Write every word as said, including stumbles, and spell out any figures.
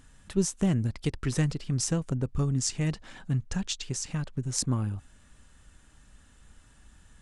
It was then that Kit presented himself at the pony's head and touched his hat with a smile.